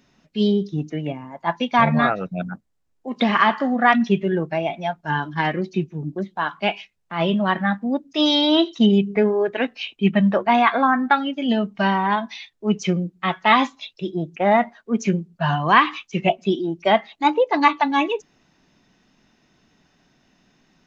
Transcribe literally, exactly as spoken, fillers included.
Pi gitu ya. Tapi Oh karena alah. udah aturan gitu loh kayaknya Bang, harus dibungkus pakai kain warna putih gitu. Terus dibentuk kayak lontong itu loh Bang. Ujung atas diikat, ujung bawah juga diikat. Nanti tengah-tengahnya